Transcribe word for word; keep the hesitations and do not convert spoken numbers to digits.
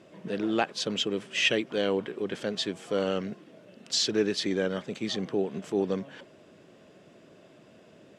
they lacked some sort of shape there or, or defensive um, solidity there, and I think he's important for them.